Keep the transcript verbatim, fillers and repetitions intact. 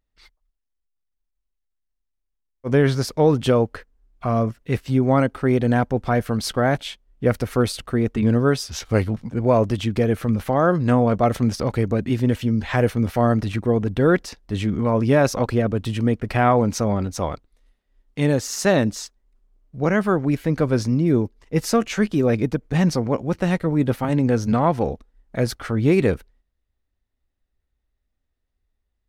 So there's this old joke of if you want to create an apple pie from scratch, you have to first create the universe. It's like, well, did you get it from the farm? No, I bought it from this. Okay, but even if you had it from the farm, did you grow the dirt? Did you? Well, yes. Okay, yeah, but did you make the cow? And so on and so on. In a sense, whatever we think of as new, it's so tricky. Like, it depends on what, what the heck are we defining as novel, as creative?